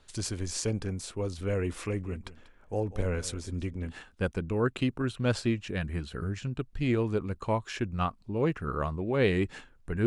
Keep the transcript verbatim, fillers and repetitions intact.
of his sentence was very flagrant. All Paris was indignant. That the doorkeeper's message and his urgent appeal that Lecoq should not loiter on the way